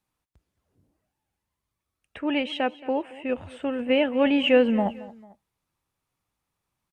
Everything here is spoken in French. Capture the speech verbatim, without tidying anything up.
Tous les chapeaux furent soulevés religieusement.